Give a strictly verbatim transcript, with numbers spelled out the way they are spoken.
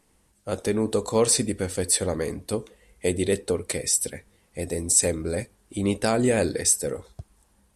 Ha tenuto corsi di perfezionamento e diretto orchestre ed ensemble in Italia e all'estero.